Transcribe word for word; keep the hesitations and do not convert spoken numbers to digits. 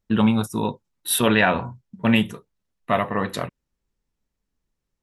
El domingo estuvo soleado, bonito, para aprovechar.